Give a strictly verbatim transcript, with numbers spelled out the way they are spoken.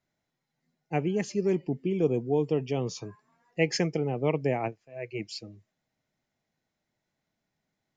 Había sido el pupilo de Walter Johnson, ex entrenador de Althea Gibson.